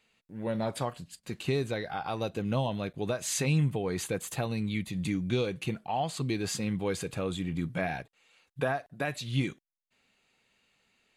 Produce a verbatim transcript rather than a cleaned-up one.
when I talk to, to kids, I, I let them know, I'm like, well, that same voice that's telling you to do good can also be the same voice that tells you to do bad. That that's you.